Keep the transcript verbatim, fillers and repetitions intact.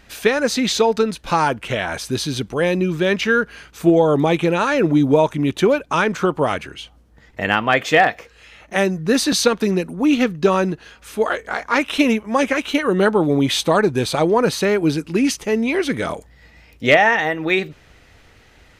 Fantasy Sultans Podcast. This is a brand new venture for Mike and I, and we welcome you to it. I'm Trip Rogers. And I'm Mike Scheck. And this is something that we have done for, I, I can't even, Mike, I can't remember when we started this. I want to say it was at least ten years ago. Yeah, and we've